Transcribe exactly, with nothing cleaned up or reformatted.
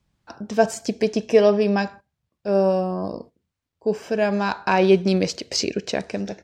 dvacetipětikilovýma uh, kuframa a jedním ještě příručákem, tak